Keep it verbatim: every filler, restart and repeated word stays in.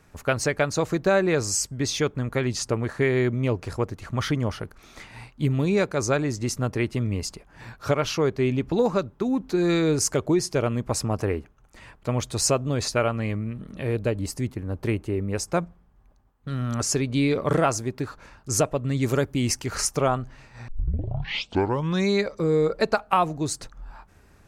В конце концов, Италия с бесчетным количеством их мелких вот этих машинешек. И мы оказались здесь на третьем месте. Хорошо это или плохо, тут э, с какой стороны посмотреть. Потому что, с одной стороны, э, да, действительно, третье место э, среди развитых западноевропейских стран. Стороны, э, это август.